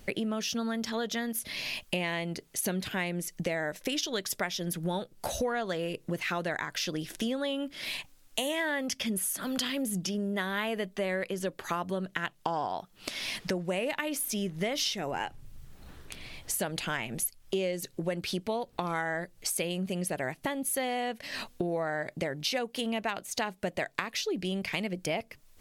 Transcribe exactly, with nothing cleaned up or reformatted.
emotional intelligence, and sometimes their facial expressions won't correlate with how they're actually feeling, and can sometimes deny that there is a problem at all. The way I see this show up sometimes is when people are saying things that are offensive, or they're joking about stuff, but they're actually being kind of a dick.